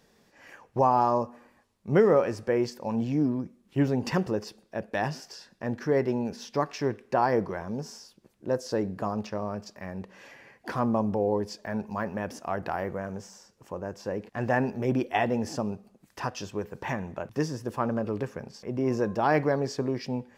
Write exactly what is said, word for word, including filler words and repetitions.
While Miro is based on you using templates at best and creating structured diagrams, let's say Gantt charts and Kanban boards and mind maps are diagrams for that sake, and then maybe adding some touches with the pen, but this is the fundamental difference. It is a diagramming solution